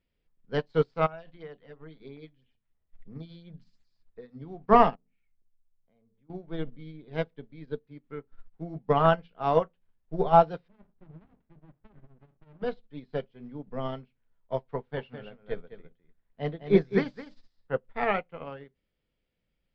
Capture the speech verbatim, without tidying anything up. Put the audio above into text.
that society at every age needs a new branch. And you will be, have to be the people who branch out, who are the must be such a new branch of professional, professional activity. activity. And it and is this, this preparatory